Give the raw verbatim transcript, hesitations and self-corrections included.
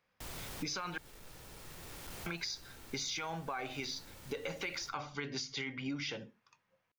This understanding is shown by his "The Ethics of Redistribution".